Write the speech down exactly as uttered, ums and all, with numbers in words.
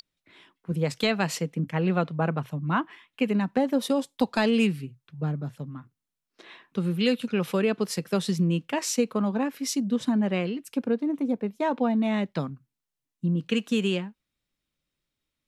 που διασκεύασε την καλύβα του Μπάρμπα Θωμά και την απέδωσε ως το καλύβι του Μπάρμπα Θωμά. Το βιβλίο κυκλοφορεί από τις εκδόσεις Νίκας σε εικονογράφηση Ντούσαν Ρέλιτς και προτείνεται για παιδιά από εννέα ετών. Η μικρή κυρία